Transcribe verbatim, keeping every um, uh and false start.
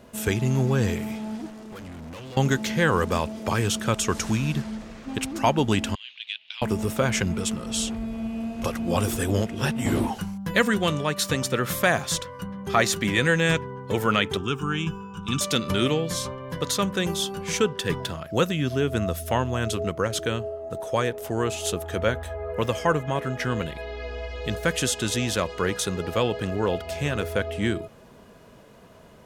fading away. When you no longer care about bias cuts or tweed, it's probably time to get out of the fashion business. But what if they won't let you? Everyone likes things that are fast. High-speed internet, overnight delivery, instant noodles. But some things should take time. Whether you live in the farmlands of Nebraska, the quiet forests of Quebec, or the heart of modern Germany, infectious disease outbreaks in the developing world can affect you.